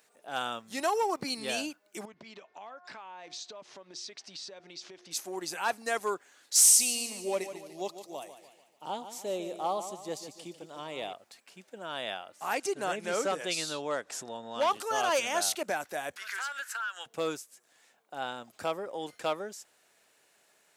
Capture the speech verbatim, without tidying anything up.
Um, you know what would be yeah. neat? It would be to archive stuff from the sixties, seventies, fifties, forties. And I've never seen what it looked like. I'll say, I'll suggest you keep an eye out. Keep an eye out. I did there not know this. Maybe something in the works along the lines. Well, I'm glad I asked about, about that. Because from time to time we'll post um, cover old covers.